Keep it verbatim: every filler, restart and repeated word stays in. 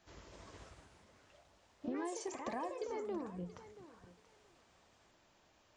И моя сестра тебя любит.